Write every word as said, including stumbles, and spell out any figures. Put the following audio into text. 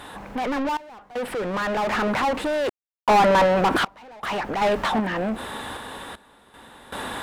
แนะนำว่าอย่าไปฝืนมันเราทำเท่าที่ตอนมันบังคับให้เราขยับได้เท่านั้น